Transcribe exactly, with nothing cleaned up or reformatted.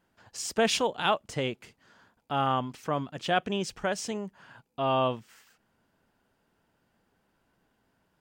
special outtake um, from a Japanese pressing of